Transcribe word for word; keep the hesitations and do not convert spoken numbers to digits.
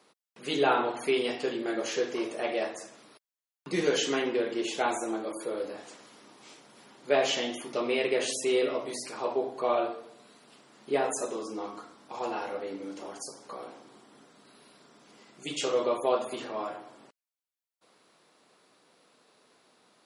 Villámok fénye töri meg a sötét eget, dühös mennydörgés rázza meg a földet. Versenyt fut a mérges szél a büszke habokkal, játszadoznak a halálra rémült arcokkal. Vicsorog a vad vihar,